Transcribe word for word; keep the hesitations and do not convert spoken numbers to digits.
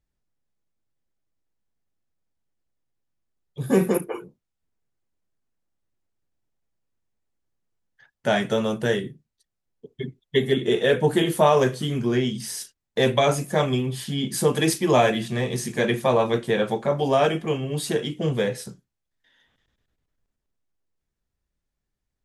Tá, então anota aí. É que ele- é porque ele fala que inglês é basicamente. São três pilares, né? Esse cara ele falava que era vocabulário, pronúncia e conversa.